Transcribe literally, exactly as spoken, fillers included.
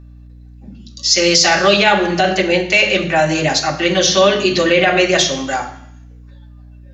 Se desarrolla abundantemente en praderas a pleno sol y tolera media sombra.